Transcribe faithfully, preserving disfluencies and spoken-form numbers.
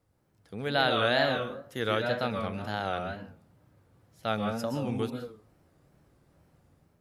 ถึงเวลาแล้วที่เราจะต้องทำทานสั่งสมบุญ